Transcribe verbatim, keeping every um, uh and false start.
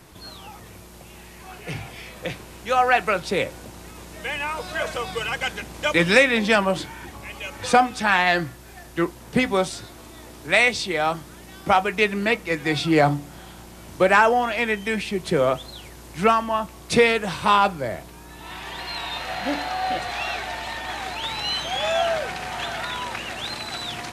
You all right, Brother Ted? Man, I don't feel so good. I got the double... Ladies and gentlemen, sometime the peoples last year probably didn't make it this year, but I want to introduce you to drummer Ted Harvey.